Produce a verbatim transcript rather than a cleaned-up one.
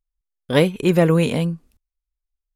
Re-evaluering